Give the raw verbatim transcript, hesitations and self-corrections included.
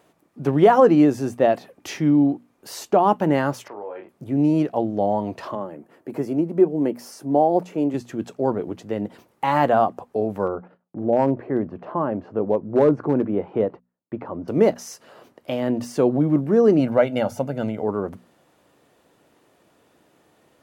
the reality is, is that to stop an asteroid, you need a long time because you need to be able to make small changes to its orbit, which then add up over long periods of time so that what was going to be a hit becomes a miss. And so we would really need right now something on the order of